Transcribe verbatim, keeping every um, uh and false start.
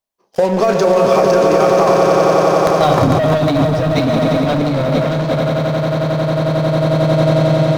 Home guard जवान हाजिर नहीं आता।